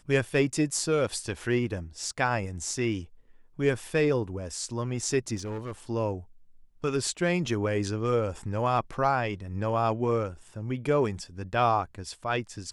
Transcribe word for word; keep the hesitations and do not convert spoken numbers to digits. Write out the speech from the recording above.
We have fated serfs to freedom, sky and sea. We have failed where slummy cities overflow. But the stranger ways of earth know our pride and know our worth, and we go into the dark as fighters